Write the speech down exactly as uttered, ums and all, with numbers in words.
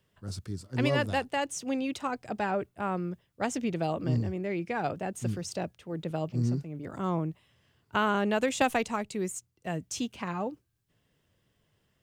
recipes. I, I mean, love that, that. that that's when you talk about um, recipe development. Mm. I mean, there you go. That's the mm. first step toward developing mm-hmm. something of your own. Uh, another chef I talked to is uh, T. Cow.